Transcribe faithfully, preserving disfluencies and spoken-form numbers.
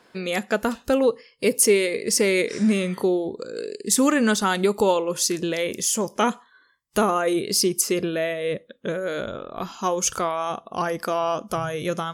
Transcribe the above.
miekkatappelu, että se, se niinku, suurin osa on joko ollut silleen sota, tai sitten silleen ö, hauskaa aikaa tai jotain